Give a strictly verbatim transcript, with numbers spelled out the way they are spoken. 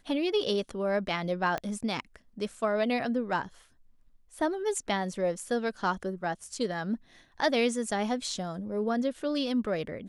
Henry the Eighth wore a band about his neck, the forerunner of the ruff. Some of his bands were of silver cloth with ruffs to them, others, as I have shown, were wonderfully embroidered.